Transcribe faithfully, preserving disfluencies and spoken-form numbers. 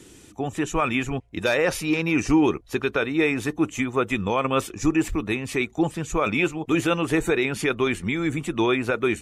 Consensualismo e da S N Jur, Secretaria Executiva de Normas, Jurisprudência e Consensualismo, dos anos referência dois mil e vinte e dois a dois mil e vinte e três.